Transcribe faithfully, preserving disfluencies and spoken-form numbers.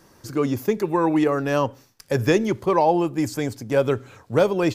ago, you think of where we are now, and then you put all of these things together. Revelation